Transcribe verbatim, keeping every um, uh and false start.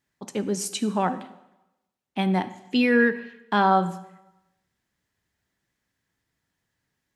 it was too hard. And that fear of